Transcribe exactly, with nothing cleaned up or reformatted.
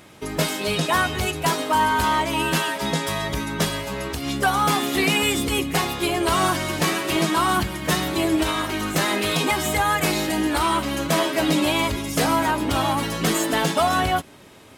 Слегка компарий, что в жизни как кино, как кино, как кино. За меня все решено, только мне все равно. Мы с тобою